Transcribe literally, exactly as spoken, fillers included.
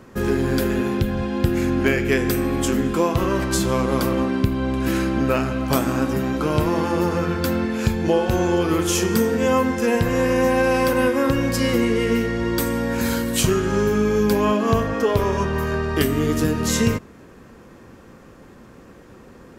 내게 준 것처럼 나 받은 걸 모두 주면 되는지 추억도 이젠 지